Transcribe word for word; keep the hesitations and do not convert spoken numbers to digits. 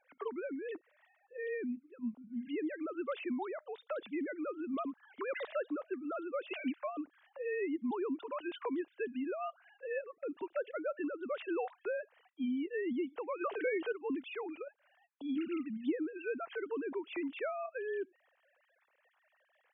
Wiem, jak nazywa się moja postać, wiem, jak nazywam. Moja postać nazywa się Ifan. Moją towarzyszką jest Sevilla. Postać Agaty nazywa się Lochce i jej towarzyszka jest Czerwony Książę. I wiemy, że na Czerwonego Księcia